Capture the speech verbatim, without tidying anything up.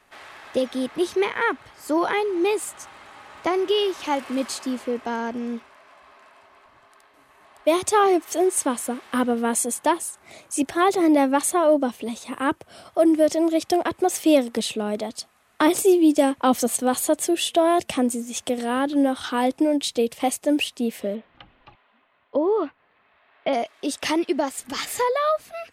Der geht nicht mehr ab. So ein Mist. Dann gehe ich halt mit Stiefel baden. Bertha hüpft ins Wasser. Aber was ist das? Sie prallt an der Wasseroberfläche ab und wird in Richtung Atmosphäre geschleudert. Als sie wieder auf das Wasser zusteuert, kann sie sich gerade noch halten und steht fest im Stiefel. Oh, äh, ich kann übers Wasser laufen?